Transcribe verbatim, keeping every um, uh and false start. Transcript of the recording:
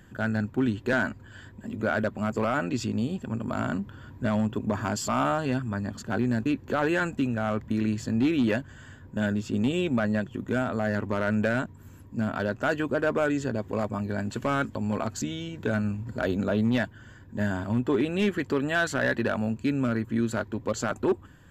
dan pulihkan. Nah, juga ada pengaturan di sini, teman-teman. Nah, untuk bahasa ya banyak sekali, nanti kalian tinggal pilih sendiri ya. Nah, di sini banyak juga layar beranda. Nah, ada tajuk, ada baris, ada pola panggilan cepat, tombol aksi, dan lain-lainnya. Nah, untuk ini fiturnya saya tidak mungkin mereview satu persatu.